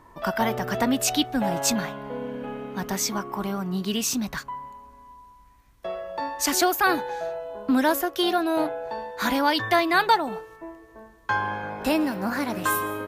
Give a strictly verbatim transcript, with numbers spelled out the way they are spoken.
書かれた片道切符がいちまい。私はこれを握りしめた。車掌さん、紫色のあれは一体何だろう。天の野原です。